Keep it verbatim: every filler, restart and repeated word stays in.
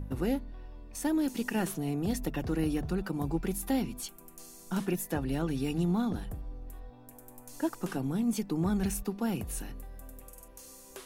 В – самое прекрасное место, которое я только могу представить. А представляла я немало. Как по команде туман расступается.